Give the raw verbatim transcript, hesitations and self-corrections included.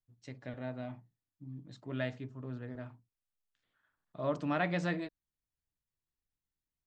Check कर रहा था स्कूल लाइफ की फोटोज वगैरह। और तुम्हारा कैसा?